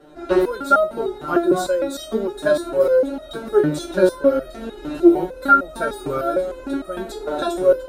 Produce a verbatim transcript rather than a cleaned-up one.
For example, I can say score test word to print test word, or camel test word to print test word.